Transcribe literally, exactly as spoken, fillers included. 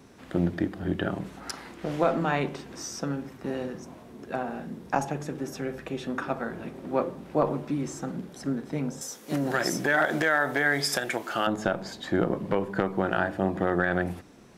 from the people who don't. What might some of the uh, aspects of this certification cover? Like, what what would be some some of the things in this? Right. There are, there are very central concepts to both COCOA and iPhone programming.